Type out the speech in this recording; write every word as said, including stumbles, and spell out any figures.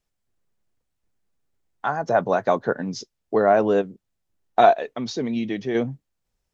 I have to have blackout curtains where I live. Uh, I'm assuming you do too.